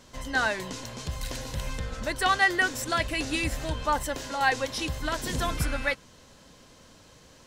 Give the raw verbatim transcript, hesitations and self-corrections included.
known. Madonna looks like a youthful butterfly when she flutters onto the red